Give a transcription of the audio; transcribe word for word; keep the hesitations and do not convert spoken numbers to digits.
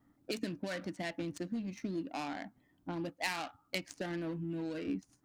it's important to tap into who you truly are um, without external noise.